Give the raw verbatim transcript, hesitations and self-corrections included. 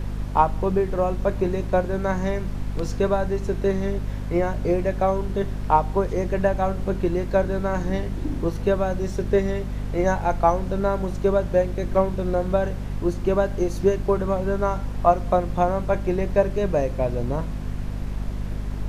आपको विड्रॉल पर क्लिक कर देना है। उसके बाद देख सकते हैं यहाँ ऐड अकाउंट, आपको ऐड अकाउंट पर क्लिक कर देना है। उसके बाद देख सकते हैं यहाँ अकाउंट नाम, उसके बाद बैंक अकाउंट नंबर, उसके बाद एस बी आई कोड भर देना और कन्फर्म पर क्लिक करके बैक आ जाना।